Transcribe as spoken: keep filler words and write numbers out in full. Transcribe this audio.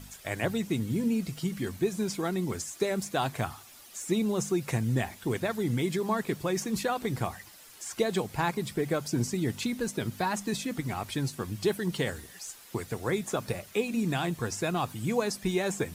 and everything you need to keep your business running with Stamps dot com. Seamlessly connect with every major marketplace and shopping cart. Schedule package pickups and see your cheapest and fastest shipping options from different carriers, with the rates up to eighty-nine percent off U S P S and